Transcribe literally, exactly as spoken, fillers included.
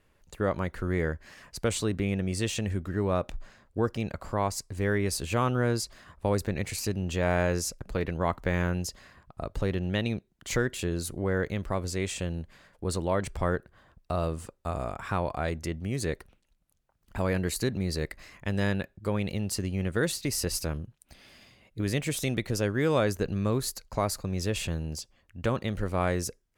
throughout my career, especially being a musician who grew up working across various genres. I've always been interested in jazz. I played in rock bands, uh, played in many churches where improvisation was a large part of uh, how I did music, how I understood music. And then going into the university system, it was interesting because I realized that most classical musicians don't improvise